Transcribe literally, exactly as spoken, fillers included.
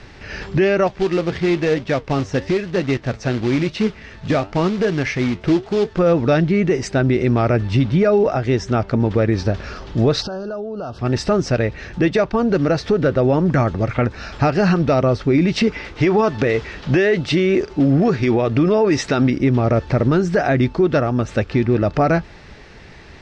د راپور له مخې د جاپان سفیر د دې ترڅنګ ویلي چې جاپان د نشئی توکو په وړاندې د اسلامي امارات جدي او اغیزناک مبارزه وسایل او افغانستان سره د جاپان د مرستو د دوام ډاډ ورکړ. هغه هم دا راز ویلي چې هیواد به د جی و هیوادونو او اسلامي امارات ترمنځ د اړیکو د رامنځته کېدو لپاره